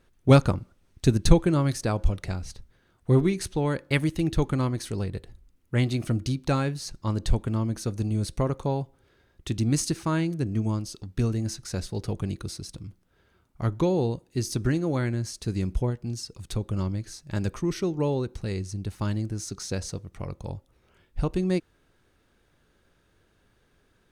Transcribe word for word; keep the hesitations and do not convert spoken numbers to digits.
Welcome to the Tokenomics DAO podcast, where we explore everything tokenomics related, ranging from deep dives on the tokenomics of the newest protocol to demystifying the nuance of building a successful token ecosystem. Our goal is to bring awareness to the importance of tokenomics and the crucial role it plays in defining the success of a protocol, helping make